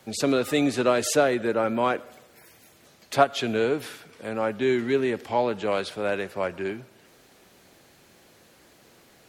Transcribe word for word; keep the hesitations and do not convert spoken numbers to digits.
And some of the things that I say that I might touch a nerve, and I do really apologise for that if I do.